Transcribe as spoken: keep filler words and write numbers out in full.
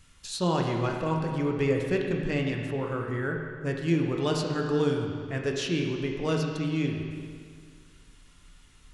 Saw you, I thought that you would be a fit companion for her here, that you would lessen her gloom, and that she would be pleasant to you.